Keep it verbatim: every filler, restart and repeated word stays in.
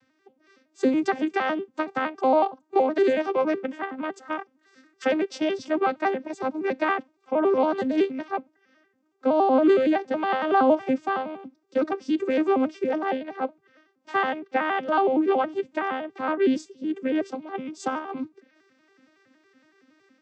สื่อจากเหตุการณ์ต่างๆก็บอกได้เลยครับว่าเป็นปัญหามาจาก climate change หรือว่าการเปลี่ยนแปลงสภาพภูมิอากาศโลกร้อนนั่นเองนะครับก็เลยอยากจะมาเล่าให้ฟังเกี่ยวกับ heat wave ว่ามันคืออะไรนะครับผ่านการเล่าย้อนเหตุการณ์ Paris Heat Wave สองพันสาม